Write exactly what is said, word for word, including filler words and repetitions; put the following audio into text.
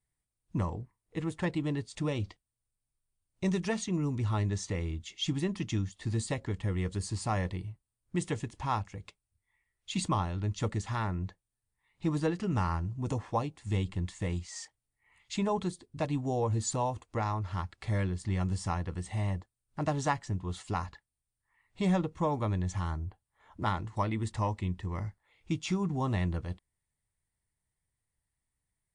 No, it was twenty minutes to eight. In the dressing room behind the stage she was introduced to the secretary of the society, Mister Fitzpatrick. She smiled and shook his hand. He was a little man with a white vacant face. She noticed that he wore his soft brown hat carelessly on the side of his head, and that his accent was flat. He held a programme in his hand, and while he was talking to her he chewed one end of it